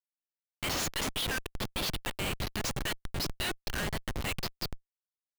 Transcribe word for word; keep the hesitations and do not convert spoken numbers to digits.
Es ist wissenschaftlich nicht belegt, dass Trennungsgift einen Effekt